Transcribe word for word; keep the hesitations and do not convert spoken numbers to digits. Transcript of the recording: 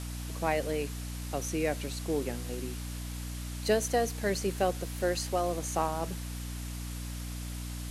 Quietly, "I'll see you after school, young lady." Just as Percy felt the first swell of a sob,